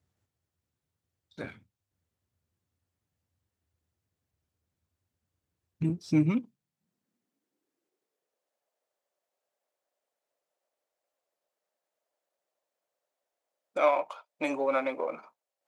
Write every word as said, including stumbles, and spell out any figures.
Claro. Mm, ujú. No, ninguno, ninguno.